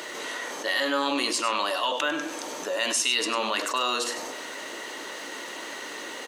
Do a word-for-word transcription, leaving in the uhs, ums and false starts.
The N O means normally open. The N C is normally closed.